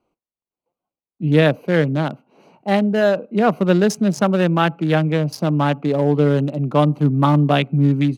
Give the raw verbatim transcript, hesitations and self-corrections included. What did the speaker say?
Yeah, fair enough. And uh, yeah, for the listeners, some of them might be younger, some might be older and, and gone through mountain bike movies.